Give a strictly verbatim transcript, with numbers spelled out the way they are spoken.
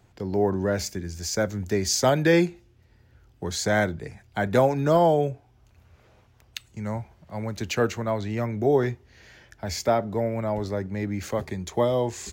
the Lord rested. Is the seventh day Sunday or Saturday? I don't know. You know, I went to church when I was a young boy. I stopped going when I was like maybe fucking twelve,